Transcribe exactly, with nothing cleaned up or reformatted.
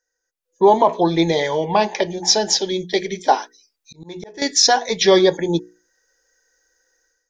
L'uomo apollineo manca di un senso di integrità, immediatezza e gioia primitiva.